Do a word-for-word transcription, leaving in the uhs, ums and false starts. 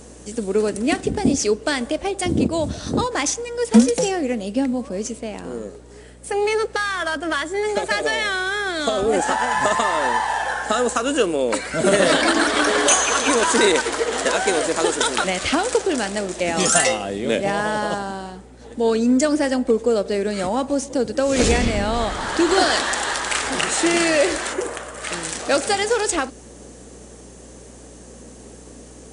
지도 모르거든요. 티파니 씨 오빠한테 팔짱 끼고 어 맛있는 거 사주세요 이런 애교 한번 보여주세요. 네. 승민 오빠 나도 맛있는 거 사줘요. 아, 뭐 사, 아, 뭐 사주죠 뭐. 네. 아낌없이 네, 아낌없이 사줄 수 있습니다. 네, 다음 커플 만나볼게요. 야, 이거. 네. 야, 뭐 인정사정 볼 것 없다 이런 영화 포스터도 떠올리게 하네요. 두 분 그 역사를 서로 잡